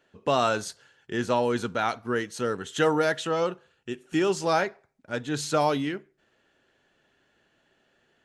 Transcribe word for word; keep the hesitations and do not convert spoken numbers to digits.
Buzz is always about great service. Joe Rexrode, it feels like I just saw you